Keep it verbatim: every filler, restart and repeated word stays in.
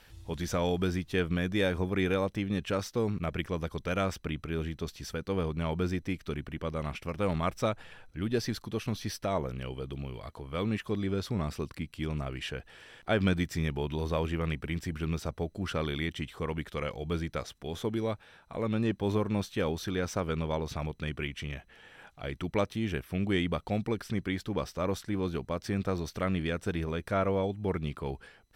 Hoci sa o obezite v médiách hovorí relatívne často, napríklad ako teraz pri príležitosti Svetového dňa obezity, ktorý pripadá na štvrtého marca, ľudia si v skutočnosti stále neuvedomujú, ako veľmi škodlivé sú následky kíl navyše. Aj v medicíne bol dlho zaužívaný princíp, že sme sa pokúšali liečiť choroby, ktoré obezita spôsobila, ale menej pozornosti a úsilia sa venovalo samotnej príčine. Aj tu platí, že funguje iba komplexný prístup a starostlivosť o pacienta zo strany viacerých lekárov a odborníkov.